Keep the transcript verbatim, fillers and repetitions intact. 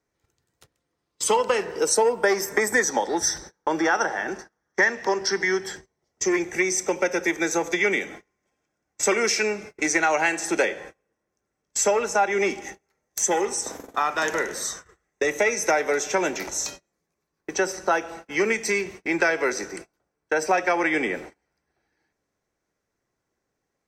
Soul-based business models, on the other hand, can contribute to increase competitiveness of the Union. Solution is in our hands today. Souls are unique. Souls are diverse. They face diverse challenges. It's just like unity in diversity, just like our Union.